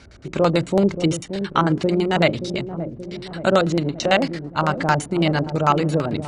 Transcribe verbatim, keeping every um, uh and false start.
Prodefunktis Antonina Rejkje. Rođeni Čeh, a kasnije naturalizovani